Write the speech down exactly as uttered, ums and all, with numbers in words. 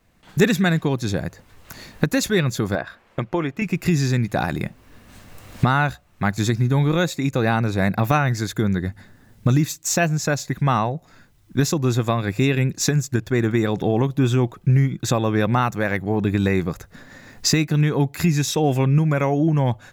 Dit is Met een korreltje zout. Het is weer eens zover. Een politieke crisis in Italië. Maar maakt u zich niet ongerust, de Italianen zijn ervaringsdeskundigen. Maar liefst zesenzestig maal wisselden ze van regering sinds de Tweede Wereldoorlog, dus ook nu zal er weer maatwerk worden geleverd. Zeker nu ook crisis solver numero uno